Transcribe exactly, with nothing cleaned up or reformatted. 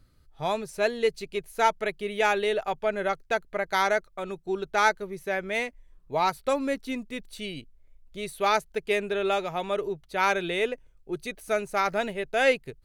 हम शल्य चिकित्सा प्रक्रिया लेल अपन रक्तक प्रकारक अनुकूलताक विषयमे वास्तवमे चिन्तित छी। की स्वास्थ्य केन्द्र लग हमर उपचार लेल उचित संसाधन हेतैक?